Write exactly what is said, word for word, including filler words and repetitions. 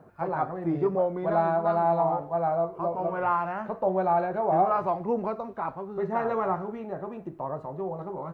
ให้หลับสี่ชั่วโมงมีเวลาเวลาเราเวลาเราเขาตรงเวลานะเขาตรงเวลาแล้วเขาบอกเวลาสองทุ่มเขาต้องกลับเขาคือไม่ใช่แล้วเวลาเขาวิ่งเนี่ยเขาวิ่งติดต่อกันสองชั่วโมงแล้วเขาบอกว่า